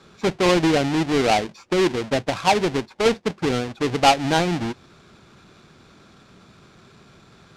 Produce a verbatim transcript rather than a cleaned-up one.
Authority on meteorites stated that the height of its first appearance was about ninety